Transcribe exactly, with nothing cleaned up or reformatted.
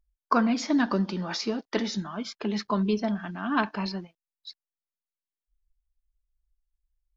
Coneixen a continuació tres nois que les conviden a anar a casa d'elles.